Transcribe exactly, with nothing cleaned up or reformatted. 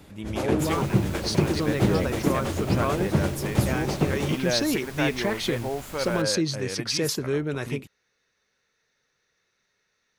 di immigrazione nel you can see the attraction. Someone sees the success of Uber and they think,